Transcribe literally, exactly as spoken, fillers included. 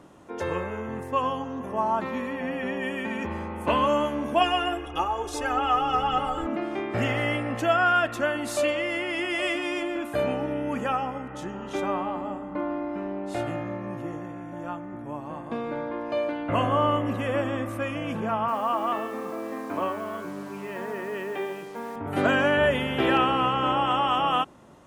春风化雨，凤凰翱翔，迎着晨曦，扶摇直上。星夜阳光，梦也飞扬，梦也飞扬。